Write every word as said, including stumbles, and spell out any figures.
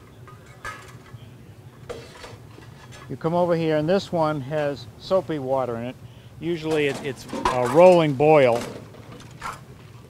You come over here, and this one has soapy water in it. Usually it, it's a rolling boil.